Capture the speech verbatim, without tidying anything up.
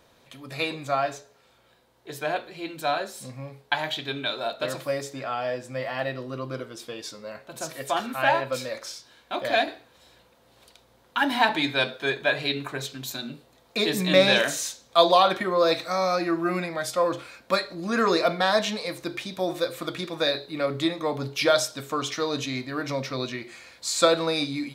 with Hayden's eyes. Is that Hayden's eyes? Mm-hmm. I actually didn't know that. That's they replaced a... the eyes, and they added a little bit of his face in there. That's it's, a fun it's kind fact? of a mix. Okay. Yeah. I'm happy that the, that Hayden Christensen it is in there. A lot of people are like, "Oh, you're ruining my Star Wars." But literally, imagine if the people that for the people that you know didn't grow up with just the first trilogy, the original trilogy, suddenly you